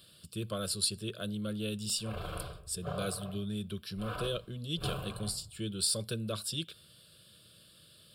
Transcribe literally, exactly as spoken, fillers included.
par la société Animalia Édition. Cette base de données documentaire unique est constituée de centaines d'articles